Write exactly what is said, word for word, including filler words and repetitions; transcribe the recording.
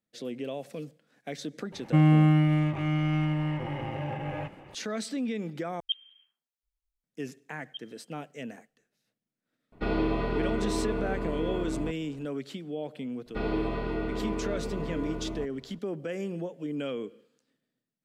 actually get off and actually preach at that point. Trusting in God is active. It's not inactive. We don't just sit back and, woe is me. No, we keep walking with the Lord. We keep trusting him each day. We keep obeying what we know.